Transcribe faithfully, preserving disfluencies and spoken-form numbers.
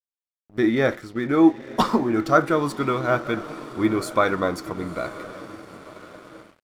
But yeah, because we know we know time travel is going to happen. We know Spider-Man's coming back.